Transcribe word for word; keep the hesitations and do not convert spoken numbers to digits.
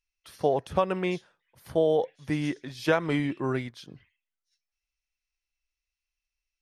for autonomy for the Jammu region.